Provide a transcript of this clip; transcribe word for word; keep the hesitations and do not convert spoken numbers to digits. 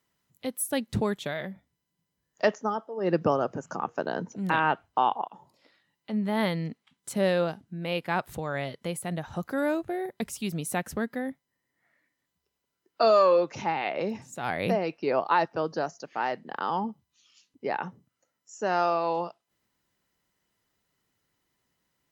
It's like torture. It's not the way to build up his confidence no. at all. And then to make up for it, they send a hooker over. Excuse me, sex worker. Okay. Sorry. Thank you. I feel justified now. Yeah. So